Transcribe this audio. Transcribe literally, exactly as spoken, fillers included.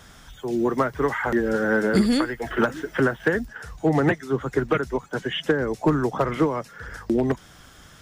ورمات روحها عليكم في اللسان، هما نقزوا فك البرد وقتها في الشتاء وكله خرجوها ون